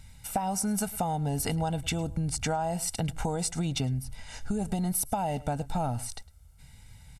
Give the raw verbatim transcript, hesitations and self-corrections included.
Thousands of farmers in one of Jordan's driest and poorest regions who have been inspired by the past.